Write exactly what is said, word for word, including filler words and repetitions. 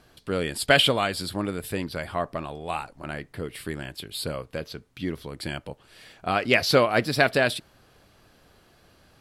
It's brilliant. Specialize is one of the things I harp on a lot when I coach freelancers. So that's a beautiful example. Uh, yeah, so I just have to ask you,